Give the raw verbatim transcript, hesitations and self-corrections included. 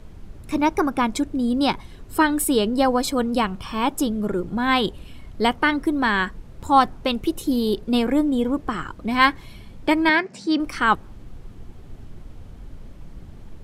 คณะกรรมการชุดนี้เนี่ยฟังเสียงเยาวชนอย่างแท้จริงหรือไม่และตั้งขึ้นมาพอเป็นพิธีในเรื่องนี้หรือเปล่านะคะดังนั้นทีมข่าว